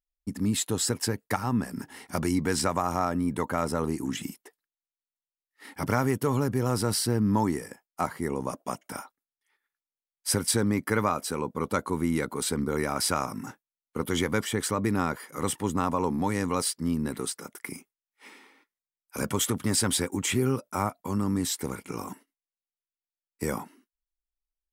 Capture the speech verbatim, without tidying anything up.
mít místo srdce kámen, aby ji bez zaváhání dokázal využít. A právě tohle byla zase moje Achillova pata. Srdce mi krvácelo pro takový, jako jsem byl já sám, protože ve všech slabinách rozpoznávalo moje vlastní nedostatky. Ale postupně jsem se učil a ono mi stvrdlo. Jo,